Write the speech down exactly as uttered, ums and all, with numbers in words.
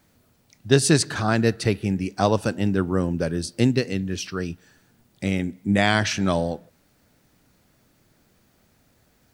This is kind of taking the elephant in the room that is into industry and national